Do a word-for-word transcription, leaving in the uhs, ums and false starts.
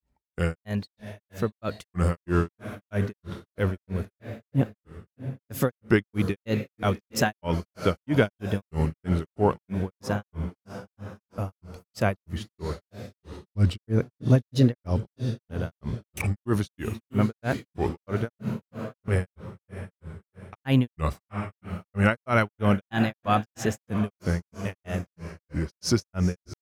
And, and for about two and a half years, I did everything with it. Yeah. The first big we did outside all the stuff you guys are doing, doing things at Portland was uh, uh, side store. Legendary, legendary album at um, River Steel. Remember that? Fort Lauderdale. Man, I knew nothing. I mean, I thought I was going down there. Bob's assistant knew thing, and the assistant on there